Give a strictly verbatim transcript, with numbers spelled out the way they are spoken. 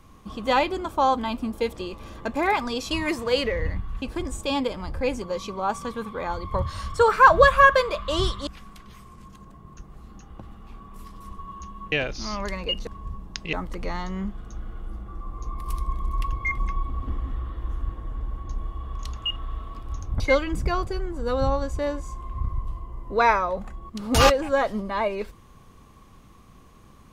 He died in the fall of nineteen fifty. Apparently, years later, he couldn't stand it and went crazy that she lost touch with reality. So how? What happened eight years? Yes. Oh, we're gonna get jumped yep. again. Children skeletons? Is that what all this is? Wow. What is that knife?